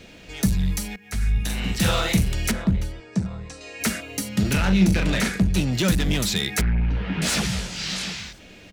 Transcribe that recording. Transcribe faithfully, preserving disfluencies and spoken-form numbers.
Radio Internet, enjoy the music.